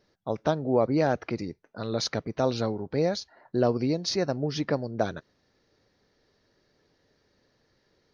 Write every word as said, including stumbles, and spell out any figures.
El tango havia adquirit, en les capitals europees, l'audiència de música mundana.